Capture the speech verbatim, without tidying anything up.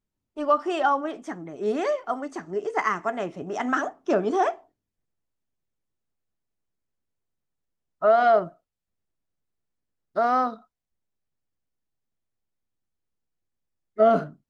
thì có khi ông ấy chẳng để ý ấy, ông ấy chẳng nghĩ ra à con này phải bị ăn mắng kiểu như thế. Ờ. Ờ. Ờ.